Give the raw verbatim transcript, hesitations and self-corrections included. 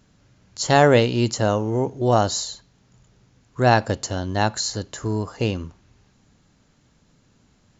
Charioteer was ranked next to him.